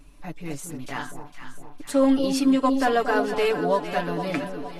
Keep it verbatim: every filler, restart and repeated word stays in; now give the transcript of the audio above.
발표했습니다. 총 이십육억 달러 가운데 오억 달러는